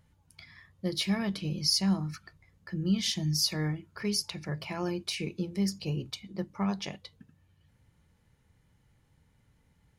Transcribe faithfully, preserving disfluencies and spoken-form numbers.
The charity itself commissioned Sir Christopher Kelly to investigate the project.